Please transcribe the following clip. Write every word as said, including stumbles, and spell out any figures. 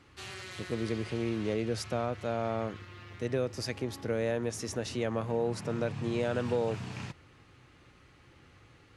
Řekl bych, že bychom ji měli dostat a teď jde o to, s jakým strojem, jestli s naší Yamahou standardní, anebo